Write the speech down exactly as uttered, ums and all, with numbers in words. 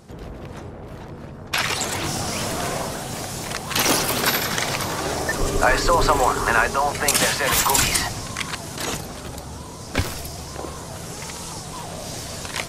I saw someone, and I don't think they're selling cookies.